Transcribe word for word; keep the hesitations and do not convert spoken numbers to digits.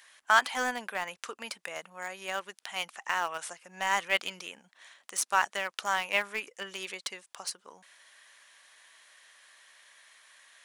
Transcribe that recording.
Aunt Helen and Granny put me to bed, where I yelled with pain for hours like a mad Red Indian, despite their applying every alleviative possible.